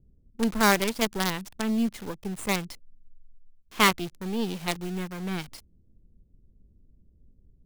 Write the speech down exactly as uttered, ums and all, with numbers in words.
We parted at last by mutual consent. Happy for me had we never met.